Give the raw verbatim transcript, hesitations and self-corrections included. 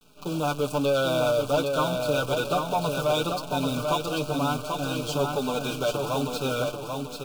Konden hebben van de uh, buitenkant uh, hebben de dakpannen verwijderd en een gat erin gemaakt. En zo konden we dus bij de brand... Uh,